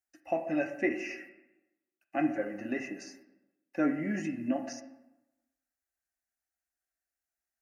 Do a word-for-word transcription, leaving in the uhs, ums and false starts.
popular fish and very delicious, though usually not